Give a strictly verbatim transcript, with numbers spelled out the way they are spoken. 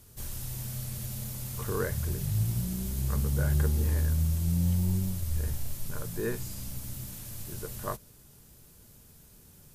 correctly on the back of your hand. Okay. Now this is a proper